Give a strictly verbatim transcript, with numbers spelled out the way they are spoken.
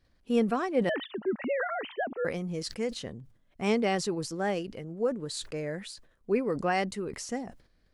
He invited us to prepare in his kitchen, and as it was late and wood was scarce, we were glad to accept.